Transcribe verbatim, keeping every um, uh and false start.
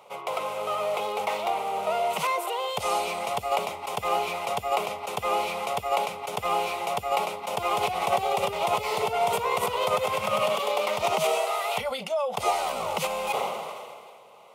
Here we go.